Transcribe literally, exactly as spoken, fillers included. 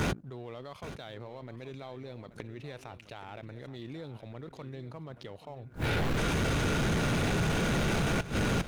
ดูแล้วก็เข้าใจเพราะว่ามันไม่ได้เล่าเรื่องแบบเป็นวิทยาศาสตร์จ๋าแต่มันก็มีเรื่องของมนุษย์คนหนึ่งเข้ามาเกี่ยวข้อง